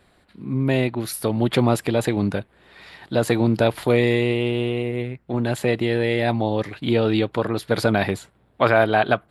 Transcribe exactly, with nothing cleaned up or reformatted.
Me gustó mucho más que la segunda. La segunda fue una serie de amor y odio por los personajes. O sea, la, la